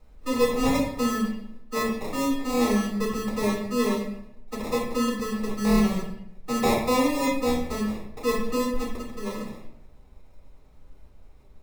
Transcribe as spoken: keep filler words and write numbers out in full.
The Botanic Fund was setting plans to control tools affecting the use of man, and that only with reference to a few particulars.